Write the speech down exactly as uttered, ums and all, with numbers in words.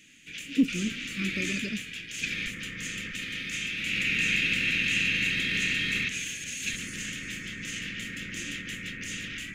Santai banget ya.